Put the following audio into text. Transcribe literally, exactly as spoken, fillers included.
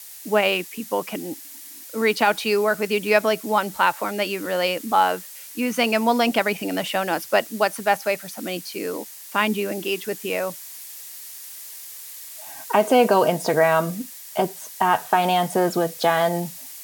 way people can reach out to you, work with you? Do you have like one platform that you really love using? And we'll link everything in the show notes, but what's the best way for somebody to find you, engage with you? I'd say go Instagram. It's at Finances with Jen.